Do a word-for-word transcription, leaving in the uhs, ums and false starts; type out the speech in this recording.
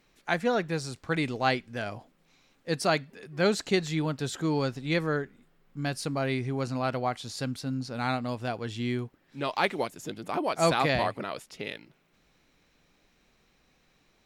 I feel like this is pretty light, though. It's like those kids you went to school with. You ever met somebody who wasn't allowed to watch The Simpsons? And I don't know if that was you. No, I could watch The Simpsons. I watched okay. South Park when I was ten.